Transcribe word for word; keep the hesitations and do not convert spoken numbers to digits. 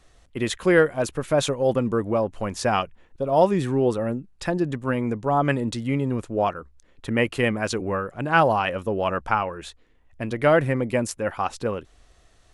It is clear, as Professor Oldenburg well points out, that all these rules are intended to bring the Brahmin into union with water, to make him, as it were, an ally of the water powers, and to guard him against their hostility.